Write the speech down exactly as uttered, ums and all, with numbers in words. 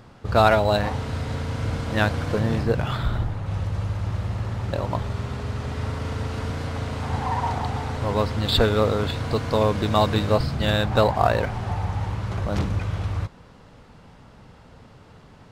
Kár, ale nějak to nevyzerá. Jo, no. No vlastně, že toto by mal být vlastně Bel Air. Len